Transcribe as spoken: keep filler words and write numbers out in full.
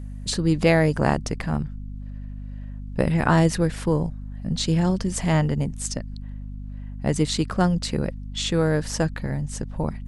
She'll be very glad to come." But her eyes were full, and she held his hand an instant, as if she clung to it, sure of succor and support.